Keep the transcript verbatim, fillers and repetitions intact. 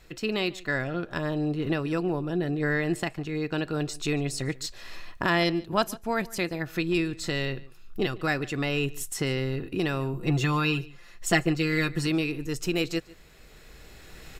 a teenage girl and, you know, young woman, and you're in second year, you're going to go into junior cert. And what supports are there for you to, you know, go out with your mates, to, you know, enjoy second year? I presume you, there's teenage